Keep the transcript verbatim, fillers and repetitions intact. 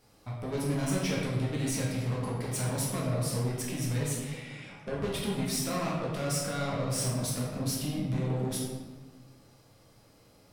a povedzme na začiatok deväťdesiatych rokov, keď sa rozpadal Sovietsky zväz, opäť tu vyvstala otázka samostatnosti Bieloruska.